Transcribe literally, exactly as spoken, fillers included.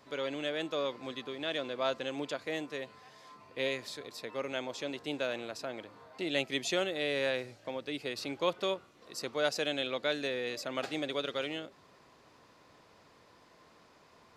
Pero en un evento multitudinario donde va a tener mucha gente, es, se corre una emoción distinta en la sangre. Sí, la inscripción, eh, como te dije, sin costo, se puede hacer en el local de San Martín veinticuatro Carolina.